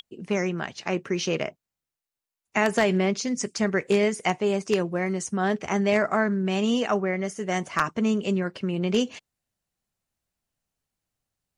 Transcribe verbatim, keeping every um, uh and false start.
very much. I appreciate it. As I mentioned, September is F A S D Awareness Month, and there are many awareness events happening in your community.